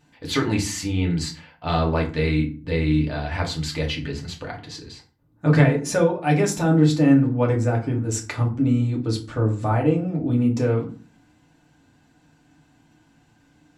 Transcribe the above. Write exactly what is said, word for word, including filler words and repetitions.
It certainly seems uh, like they they uh, have some sketchy business practices. Okay, so I guess to understand what exactly this company was providing, we need to